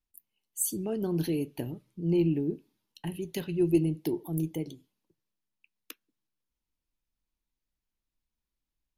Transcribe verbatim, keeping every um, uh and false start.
Simone Andreetta naît le à Vittorio Veneto en Italie.